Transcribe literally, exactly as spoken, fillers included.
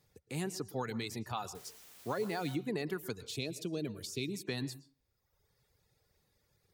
and support amazing causes. Right now, you can enter for the chance to win a Mercedes-Benz